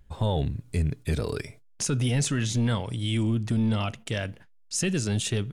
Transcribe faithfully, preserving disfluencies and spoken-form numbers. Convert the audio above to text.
home in Italy? So the answer is no. You do not get citizenship